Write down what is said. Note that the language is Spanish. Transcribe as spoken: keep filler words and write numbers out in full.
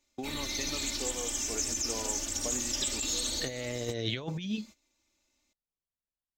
Uno, sí, no vi todos. Por ejemplo, ¿cuáles viste tú? Eh, yo vi